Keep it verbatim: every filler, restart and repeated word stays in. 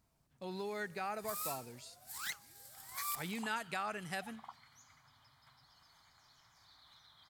O Lord, God of our fathers, are you not God in heaven?